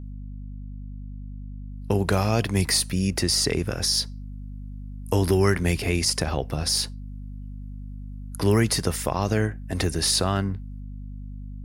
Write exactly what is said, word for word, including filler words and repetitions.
O God, make speed to save us. O Lord, make haste to help us. Glory to the Father, and to the Son,